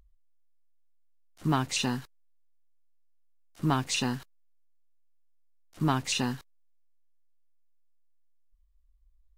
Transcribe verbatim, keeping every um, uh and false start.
Moksha. Moksha. Moksha.